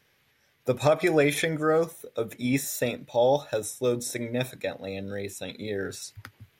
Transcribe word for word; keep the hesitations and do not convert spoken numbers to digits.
The population growth of East Saint Paul has slowed significantly in recent years.